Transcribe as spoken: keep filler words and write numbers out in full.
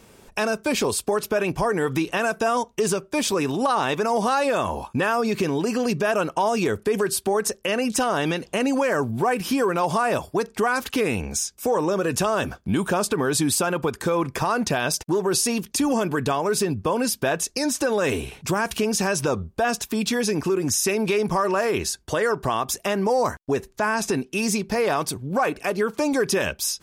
An official sports betting partner of the N F L is officially live in Ohio. Now you can legally bet on all your favorite sports anytime and anywhere right here in Ohio with DraftKings. For a limited time, new customers who sign up with code CONTEST will receive two hundred dollars in bonus bets instantly. DraftKings has the best features including same-game parlays, player props, and more with fast and easy payouts right at your fingertips.